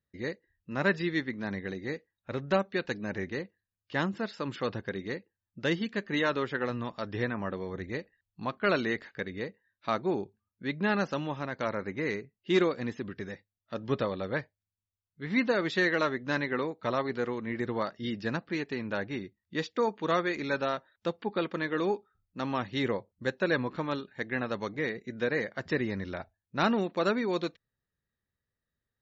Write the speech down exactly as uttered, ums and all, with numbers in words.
ನರಜೀವಿ ವಿಜ್ಞಾನಿಗಳಿಗೆ, ವೃದ್ಧಾಪ್ಯ ತಜ್ಞರಿಗೆ, ಕ್ಯಾನ್ಸರ್ ಸಂಶೋಧಕರಿಗೆ, ದೈಹಿಕ ಕ್ರಿಯಾದೋಷಗಳನ್ನು ಅಧ್ಯಯನ ಮಾಡುವವರಿಗೆ, ಮಕ್ಕಳ ಲೇಖಕರಿಗೆ ಹಾಗೂ ವಿಜ್ಞಾನ ಸಂವಹನಕಾರರಿಗೆ ಹೀರೋ ಎನಿಸಿಬಿಟ್ಟಿದೆ. ಅದ್ಭುತವಲ್ಲವೇ? ವಿವಿಧ ವಿಷಯಗಳ ವಿಜ್ಞಾನಿಗಳು, ಕಲಾವಿದರು ನೀಡಿರುವ ಈ ಜನಪ್ರಿಯತೆಯಿಂದಾಗಿ ಎಷ್ಟೋ ಪುರಾವೆ ಇಲ್ಲದ ತಪ್ಪು ಕಲ್ಪನೆಗಳೂ ನಮ್ಮ ಹೀರೋ ಬೆತ್ತಲೆ ಮುಖಮಲ್ ಹೆಗ್ಗಣದ ಬಗ್ಗೆ ಇದ್ದರೆ ಅಚ್ಚರಿಯೇನಿಲ್ಲ. ನಾನು ಪದವಿ ಓದುತ್ತ